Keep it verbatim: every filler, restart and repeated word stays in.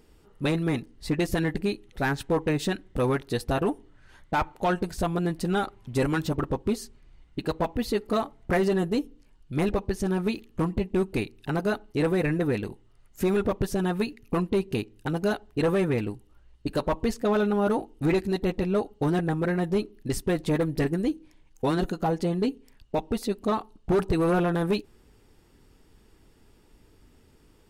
Main main cities అన్నిటికీ transportation provide చేస్తారు. Top క్వాలిటీకి సంబంధించిన జర్మన్ షెపర్డ్ పప్పీస్. ఇక పప్పీస్ యొక్క ప్రైస్ అనేది మేల్ పప్పీస్ అనేవి ట్వంటీ టూ కే అనగా ఇరవై రెండు వేలు, ఫీమేల్ పప్పీస్ అనేవి ట్వంటీ కే అనగా ఇరవై వేలు. ఇక పప్పీస్ కావాలన్న వారు వీడియో కింద టైటిల్లో ఓనర్ నెంబర్ అనేది డిస్ప్లే చేయడం జరిగింది. ఓనర్కి కాల్ చేయండి. పప్పీస్ యొక్క పూర్తి వివరాలు అనేవి